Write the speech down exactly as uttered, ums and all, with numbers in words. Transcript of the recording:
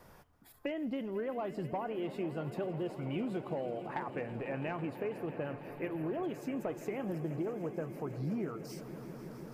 Finn didn't realize his body issues until this musical happened, and now he's faced with them. It really seems like Sam has been dealing with them for years.